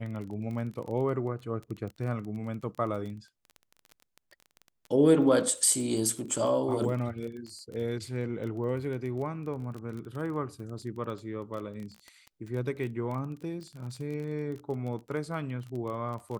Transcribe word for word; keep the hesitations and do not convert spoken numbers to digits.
en algún momento Overwatch o escuchaste en algún momento Paladins? Overwatch, sí, he escuchado Ah, Overwatch. bueno, es, es el, el juego ese que estoy jugando, Marvel Rivals, es así parecido a Paladins. Y fíjate que yo antes, hace como tres años, jugaba Fortnite.